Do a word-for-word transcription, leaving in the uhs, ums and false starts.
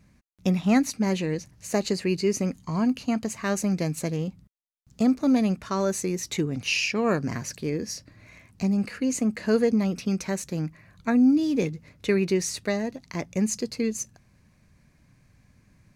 enhanced measures such as reducing on-campus housing density, implementing policies to ensure mask use, and increasing COVID nineteen testing are needed to reduce spread at institutes.